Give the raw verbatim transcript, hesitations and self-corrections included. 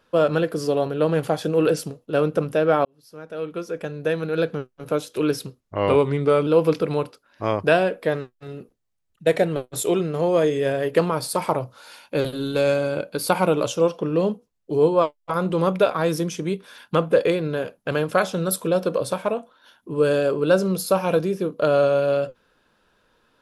هو ملك الظلام اللي هو ما ينفعش نقول اسمه. لو انت متابع او سمعت اول جزء كان دايما يقول لك ما ينفعش تقول اسمه. اللي اه. هو مين بقى؟ اللي هو فولترمورت. اه. ده كان ده كان مسؤول ان هو ي- يجمع السحرة، ال- السحرة الاشرار كلهم. وهو عنده مبدأ عايز يمشي بيه. مبدأ ايه؟ ان ما ينفعش الناس كلها تبقى سحرة، و- ولازم السحرة دي تبقى